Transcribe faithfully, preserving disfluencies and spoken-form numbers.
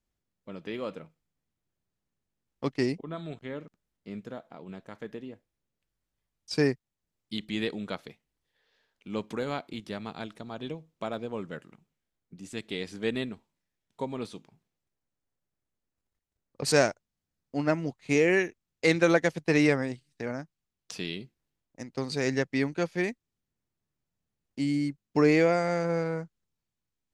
Bueno, te digo otro. Ok, Una mujer entra a una cafetería sí. y pide un café. Lo prueba y llama al camarero para devolverlo. Dice que es veneno. ¿Cómo lo supo? O sea, una mujer entra a la cafetería, me dijiste, ¿verdad? Sí, Entonces ella pide un café y prueba